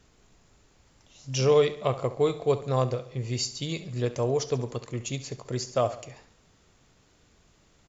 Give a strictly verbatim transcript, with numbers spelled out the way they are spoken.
джой а какой код надо ввести для того чтобы подключиться к приставке